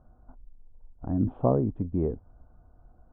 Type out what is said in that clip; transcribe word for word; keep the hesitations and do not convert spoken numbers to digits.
I am sorry to give.